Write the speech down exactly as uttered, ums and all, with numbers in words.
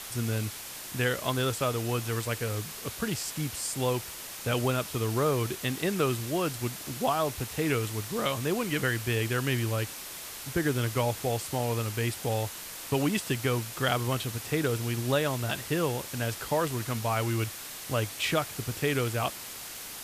and then there on the other side of the woods there was like a, a pretty steep slope that went up to the road, and in those woods would wild potatoes would grow, and they wouldn't get very big. They're maybe like bigger than a golf ball, smaller than a baseball. But we used to go grab a bunch of potatoes and we'd lay on that hill, and as cars would come by, we would like chuck the potatoes out